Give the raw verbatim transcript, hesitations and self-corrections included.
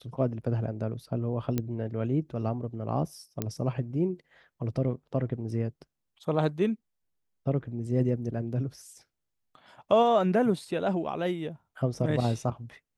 القائد اللي فتح الأندلس؟ هل هو خالد بن الوليد ولا عمرو بن العاص ولا صلاح الدين ولا طارق طارق بن زياد؟ صلاح الدين. طارق بن زياد يا ابن الأندلس. اه اندلس، يا لهو عليا. خمسة أربعة يا ماشي. صاحبي.